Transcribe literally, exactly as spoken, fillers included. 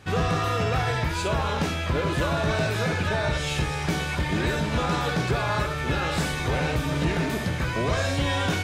The lights on, there's always a catch. In the darkness, when you, when you